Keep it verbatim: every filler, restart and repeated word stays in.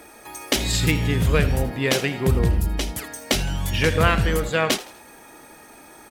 C'était vraiment bien rigolo. Je grimpais aux arbres.